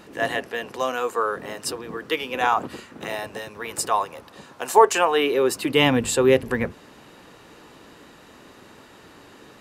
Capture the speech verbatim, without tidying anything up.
that had been blown over, and so we were digging it out and then reinstalling it. Unfortunately, it was too damaged, so we had to bring it